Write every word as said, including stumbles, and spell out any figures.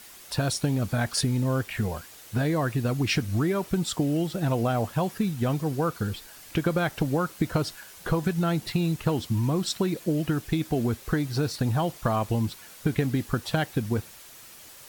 testing a vaccine or a cure. They argue that we should reopen schools and allow healthy younger workers to go back to work because COVID nineteen kills mostly older people with pre-existing health problems who can be protected with